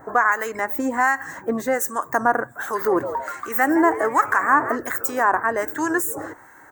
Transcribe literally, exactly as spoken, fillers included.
وعلينا فيها إنجاز مؤتمر حضوري. إذن وقع الاختيار على تونس